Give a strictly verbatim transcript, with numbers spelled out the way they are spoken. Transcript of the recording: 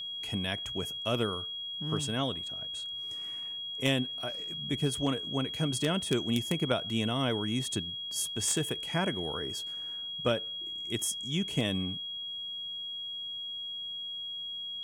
connect with other mm. personality types. And I, because when it, when it comes down to it, when you think about D and I, we're used to specific categories, but it's you can